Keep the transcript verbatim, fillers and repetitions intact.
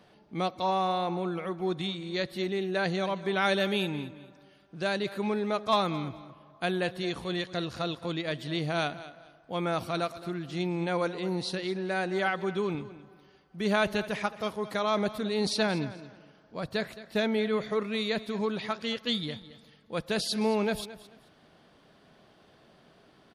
مقام العبودية لله رب العالمين، ذلكم المقام التي خلق الخلق لأجلها، وما خلقت الجن والإنس إلا ليعبدون. بها تتحقق كرامة الإنسان وتكتمل حريته الحقيقية وتسمو نفسه